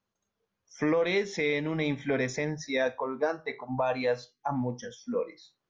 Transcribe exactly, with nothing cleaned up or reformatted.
Florece en una inflorescencia colgante con varias a muchas flores.